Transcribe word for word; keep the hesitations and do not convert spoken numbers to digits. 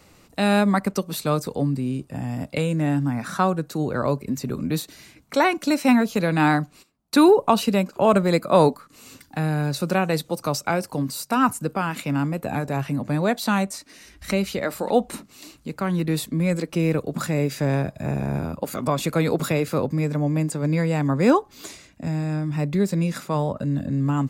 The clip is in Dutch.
Uh, maar ik heb toch besloten om die uh, ene nou ja, gouden tool er ook in te doen. Dus klein cliffhangertje daarnaar toe. Als je denkt, oh, dat wil ik ook. Uh, zodra deze podcast uitkomt, staat de pagina met de uitdaging op mijn website. Geef je ervoor op. Je kan je dus meerdere keren opgeven. Uh, of als je kan je opgeven op meerdere momenten wanneer jij maar wil. Uh, hij duurt in ieder geval een, een maand